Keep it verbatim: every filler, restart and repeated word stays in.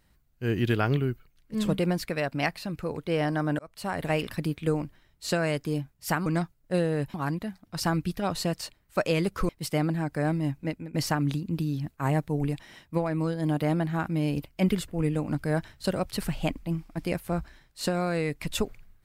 øh, i det lange løb. Jeg tror, det man skal være opmærksom på, det er, når man optager et realkreditlån, så er det samme under øh, rente og samme bidragssats for alle kunder, hvis det er, man har at gøre med, med, med sammenlignelige ejerboliger. Hvorimod, når det er, man har med et andelsboliglån at gøre, så er det op til forhandling, og derfor så øh, kan to